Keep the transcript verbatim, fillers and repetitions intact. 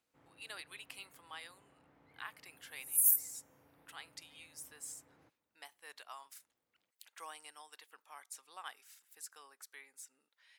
you know, it really came from my own acting training, this trying to use this method of drawing in all the different parts of life, physical experience and